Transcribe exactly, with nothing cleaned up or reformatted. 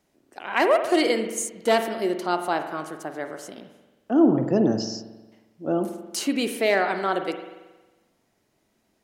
I would put it in definitely the top five concerts I've ever seen. Oh my goodness. Well, to be fair, I'm not a big